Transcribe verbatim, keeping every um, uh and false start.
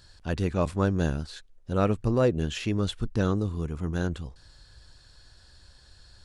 I take off my mask, and out of politeness she must put down the hood of her mantle.